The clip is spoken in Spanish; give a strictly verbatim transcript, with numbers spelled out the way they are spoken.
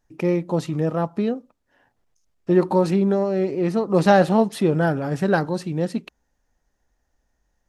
que cocine rápido. Yo cocino eh, eso, o sea, eso es opcional. A veces la hago sin eso y